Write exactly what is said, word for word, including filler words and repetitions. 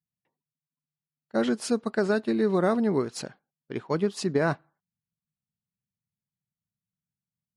Кажется, показатели выравниваются. Приходит в себя.